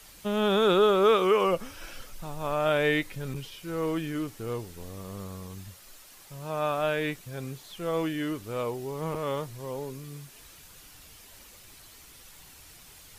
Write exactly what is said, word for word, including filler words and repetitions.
I can show you the world. I can show you the world.